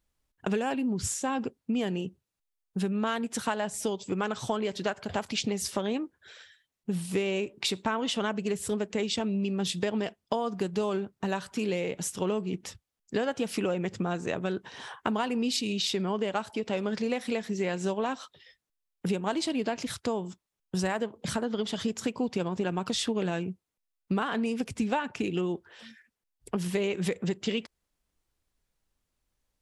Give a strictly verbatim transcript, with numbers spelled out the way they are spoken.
אבל לא היה לי מושג מי אני, ומה אני צריכה לעשות, ומה נכון לי. את יודעת, כתבתי שני ספרים, וכשפעם ראשונה בגיל עשרים ותשע, ממשבר מאוד גדול, הלכתי לאסטרולוגית. לא ידעתי אפילו האמת מה זה, אבל אמרה לי מישהי שמאוד הערכתי אותה, היא אומרת לי, לכי, לכי, זה יעזור לך. והיא אמרה לי שאני יודעת לכתוב. וזה היה אחד הדברים שהכי הצחיקו אותי. אמרתי לה, מה קשור אליי? מה אני וכתיבה, כאילו. ו- ו- ותראי,